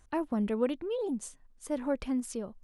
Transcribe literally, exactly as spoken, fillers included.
"I wonder what it means," said Hortensio.